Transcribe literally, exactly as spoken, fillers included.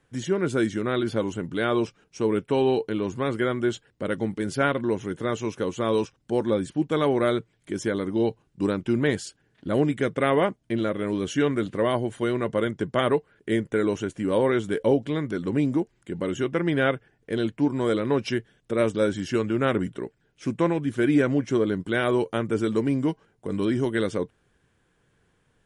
Adiciones adicionales a los empleados, sobre todo en los más grandes, para compensar los retrasos causados por la disputa laboral que se alargó durante un mes. La única traba en la reanudación del trabajo fue un aparente paro entre los estibadores de Oakland del domingo, que pareció terminar en el turno de la noche tras la decisión de un árbitro. Su tono difería mucho del empleado antes del domingo, cuando dijo que las autoridades